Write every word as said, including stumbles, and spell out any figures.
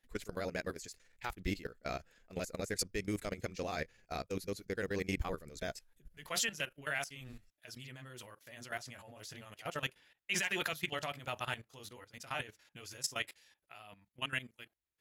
Christopher Morel and Matt Mervis just have to be here uh, unless unless there's some big move coming come July. Uh, those those they're going to really need power from those bats. The questions that we're asking as media members or fans are asking at home while they're sitting on the couch are like exactly what Cubs people are talking about behind closed doors. I mean, Sahadev knows this. Like um, wondering like